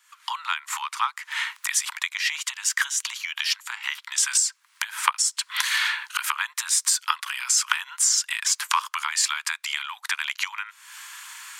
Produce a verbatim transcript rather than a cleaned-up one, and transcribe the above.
Online-Vortrag, der sich mit der Geschichte des christlich-jüdischen Verhältnisses befasst. Referent ist Andreas Renz, er ist Fachbereichsleiter Dialog der Religionen